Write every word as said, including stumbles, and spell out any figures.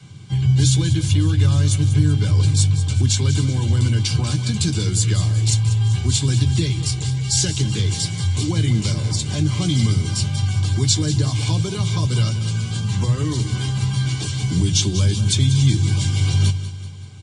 This led to fewer guys with beer bellies, which led to more women attracted to those guys, which led to dates, second dates, wedding bells, and honeymoons, which led to hubbada hubbada, boom, which led to you.